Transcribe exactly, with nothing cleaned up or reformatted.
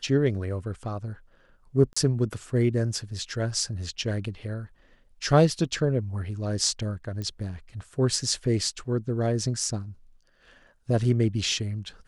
jeeringly over father, whips him with the frayed ends of his dress and his jagged hair, tries to turn him where he lies stark on his back, and force his face toward the rising sun, that he may be shamed